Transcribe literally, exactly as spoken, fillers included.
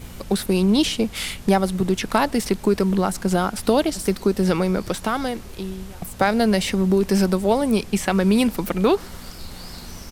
у своїй ніші. Я вас буду чекати. Слідкуйте, будь ласка, за сторіс, слідкуйте за моїми постами. І я впевнена, що ви будете задоволені. І саме мій інфопродукт